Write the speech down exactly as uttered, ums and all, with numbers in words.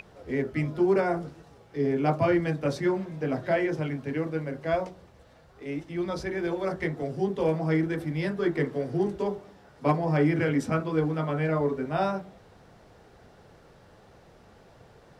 eh, pintura, eh, la pavimentación de las calles al interior del mercado eh, y una serie de obras que en conjunto vamos a ir definiendo y que en conjunto vamos a ir realizando de una manera ordenada.